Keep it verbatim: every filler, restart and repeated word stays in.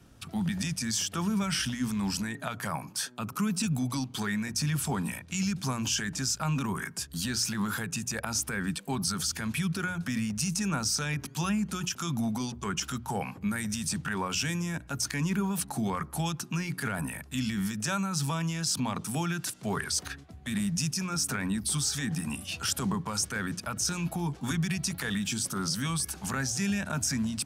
Убедитесь, что вы вошли в нужный аккаунт. Откройте Google Play на телефоне или планшете с Android. Если вы хотите оставить отзыв с компьютера, перейдите на сайт плей точка гугл точка ком. Найдите приложение, отсканировав ку ар код на экране или введя название Smart Wallet в поиск. Перейдите на страницу сведений. Чтобы поставить оценку, выберите количество звезд в разделе «Оценить